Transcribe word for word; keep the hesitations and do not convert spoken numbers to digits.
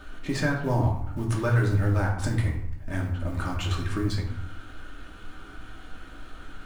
She sat long, with the letters in her lap, thinking, and unconsciously freezing.